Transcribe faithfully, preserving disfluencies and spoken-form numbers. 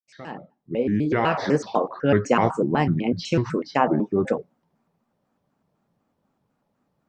菜为鸭齿草科甲子万年青属下的一个种。